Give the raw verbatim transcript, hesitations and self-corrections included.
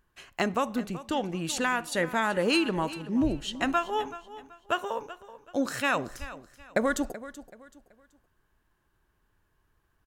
En wat doet die Tom? Die slaat zijn vader helemaal tot moes. En waarom? Waarom? Om geld. Er wordt ook